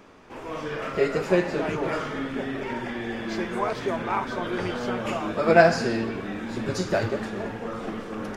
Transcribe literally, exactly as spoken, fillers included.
qui a été faite pour... C'est moi sur Mars en deux mille cinquante. Ben voilà, c'est une petite caricature.